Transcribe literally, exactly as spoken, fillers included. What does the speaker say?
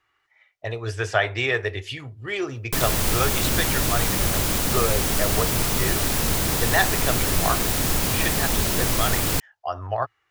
And it was this idea that if you really become good, you spend your money to become good at what you do, then that becomes your market. You shouldn't have to spend money on marketing